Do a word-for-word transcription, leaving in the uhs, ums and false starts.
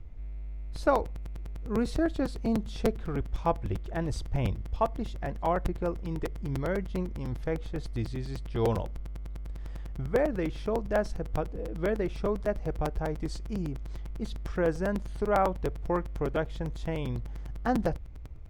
So, researchers in Czech Republic and Spain published an article in the Emerging Infectious Diseases Journal, where they showed that where they showed that hepatitis E is present throughout the pork production chain, and that